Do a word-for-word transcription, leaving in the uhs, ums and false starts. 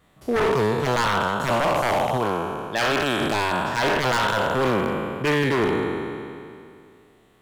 พูดถึงพลังคำว่าของคุณและวิธีการใช้พลังของคุณดึงดูด